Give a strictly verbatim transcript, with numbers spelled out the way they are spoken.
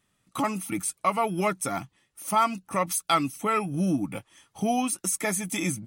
conflicts over water, farm crops and fuel wood, whose scarcity is